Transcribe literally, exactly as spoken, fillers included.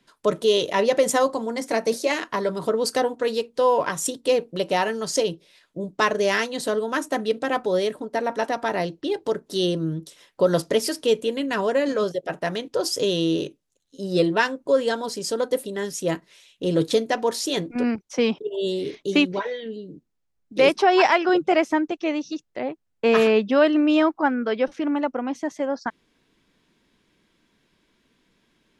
porque había pensado como una estrategia a lo mejor buscar un proyecto así que le quedaran, no sé, un par de años o algo más también para poder juntar la plata para el pie, porque mm, con los precios que tienen ahora los departamentos eh, y el banco, digamos, si solo te financia el ochenta por ciento, Mm, sí, eh, sí. igual De es hecho, hay algo bastante. interesante que dijiste. Ajá, Eh, yo el mío, cuando yo firmé la promesa hace dos años,